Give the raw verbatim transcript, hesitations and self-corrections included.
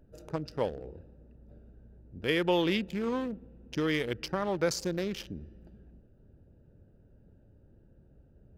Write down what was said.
control. They will lead you to your eternal destination.